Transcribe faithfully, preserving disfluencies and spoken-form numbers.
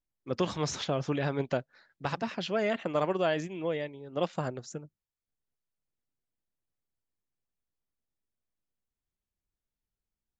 ما تقول خمستاشر على طول يا عم انت. بحبحها شويه يعني، احنا برضه عايزين ان هو يعني نرفه عن نفسنا.